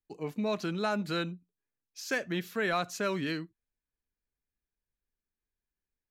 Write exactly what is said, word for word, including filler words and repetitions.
of modern London. Set me free, I tell you.